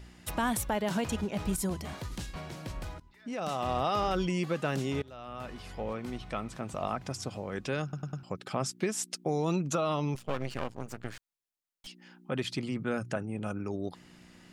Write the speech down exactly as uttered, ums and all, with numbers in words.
Spaß bei der heutigen Episode. Ja, liebe Daniela, ich freue mich ganz, ganz arg, dass du heute Podcast bist und ähm, freue mich auf unser Gespräch. Heute ist die liebe Daniela Lohr